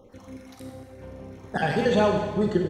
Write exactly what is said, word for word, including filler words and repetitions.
Now here's how we can